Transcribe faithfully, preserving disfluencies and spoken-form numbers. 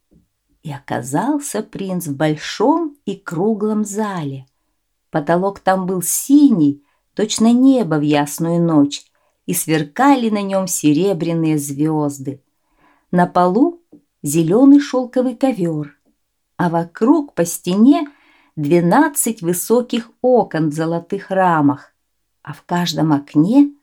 И оказался принц в большом и круглом зале. Потолок там был синий, точно небо в ясную ночь, и сверкали на нем серебряные звезды. На полу зеленый шелковый ковер, а вокруг по стене двенадцать высоких окон в золотых рамах, а в каждом окне